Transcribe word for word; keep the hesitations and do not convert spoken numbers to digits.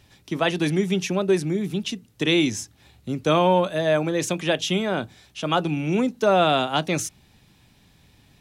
que vai de dois mil e vinte e um a dois mil e vinte e três. Então, é uma eleição que já tinha chamado muita atenção.